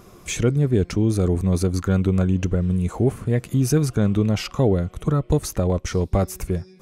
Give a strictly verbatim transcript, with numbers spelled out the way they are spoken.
W średniowieczu, zarówno ze względu na liczbę mnichów, jak i ze względu na szkołę, która powstała przy opactwie.